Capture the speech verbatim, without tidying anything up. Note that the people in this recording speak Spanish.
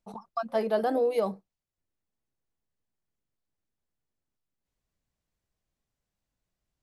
¿Cuánto ir al Danubio?